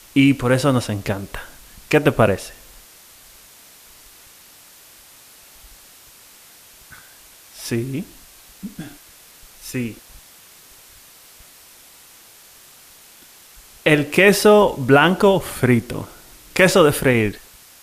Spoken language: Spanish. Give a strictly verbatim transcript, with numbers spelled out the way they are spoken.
y por eso nos encanta. ¿Qué te parece? Sí, sí. El queso blanco frito. Queso de freír.